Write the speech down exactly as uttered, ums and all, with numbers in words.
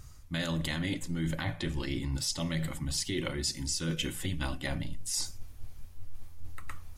Male gametes move actively in the stomach of mosquitoes in search of female gametes.